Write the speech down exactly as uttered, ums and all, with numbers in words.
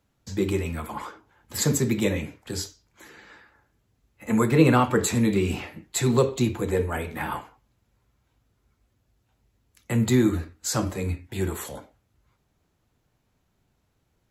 beginning of all, since the beginning, just, and we're getting an opportunity to look deep within right now and do something beautiful.